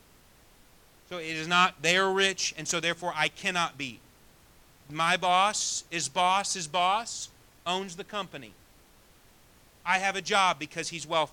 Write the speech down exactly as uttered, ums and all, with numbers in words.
So it is not, they are rich, and so therefore I cannot be. My boss is boss is boss, owns the company. I have a job because he's wealthy.